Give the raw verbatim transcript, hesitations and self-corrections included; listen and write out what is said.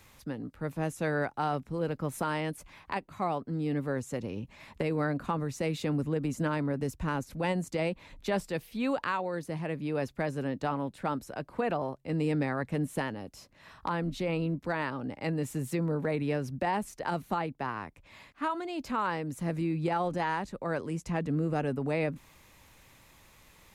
Professor of Political Science at Carleton University. They were in conversation with Libby Znaimer this past Wednesday, just a few hours ahead of U S President Donald Trump's acquittal in the American Senate. I'm Jane Brown, and this is Zoomer Radio's Best of Fight Back. How many times have you yelled at, or at least had to move out of the way of